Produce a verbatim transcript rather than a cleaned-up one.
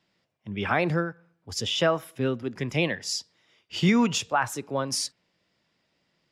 And behind her was a shelf filled with containers, huge plastic ones